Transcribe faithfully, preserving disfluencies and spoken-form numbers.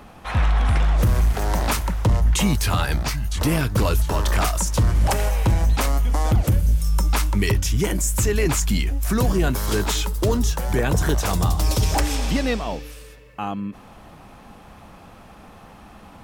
Tee Time, der Golf-Podcast. Mit Jens Zielinski, Florian Fritsch und Bernd Ritthammer. Wir nehmen auf am